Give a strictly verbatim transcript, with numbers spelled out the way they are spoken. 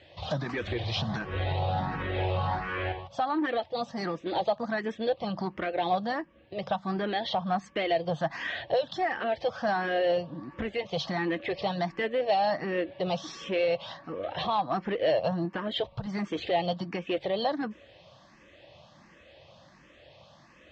ədəbiyyat verilişində. Salam, hər vaxtınız xeyir olsun. Azadlıq Radiosunda Pen Klub proqramıdır. Mikrofonda mən Şahnaz Bəylərqızı. Ölkə artıq ə, prezident seçkilərində köklənməkdədir və ə, demək ə, ham, ə, daha çox prezident seçkilərinə diqqət yetirirlər və